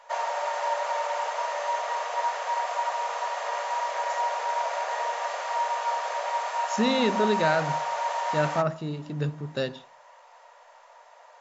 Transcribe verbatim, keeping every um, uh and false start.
Sim, eu tô ligado. Que ela fala que, que deu pro Ted.